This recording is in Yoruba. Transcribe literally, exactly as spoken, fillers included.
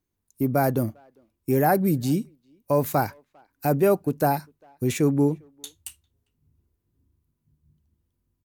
Ìbàdàn, Ìrágbìjí, Ọ̀fà, Abẹ́òkúta, Òṣogbo.